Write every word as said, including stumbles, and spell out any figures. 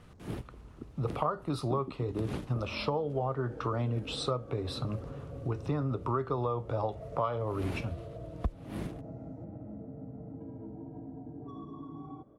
The park is located in the Shoalwater Drainage Subbasin within the Brigalow Belt bioregion.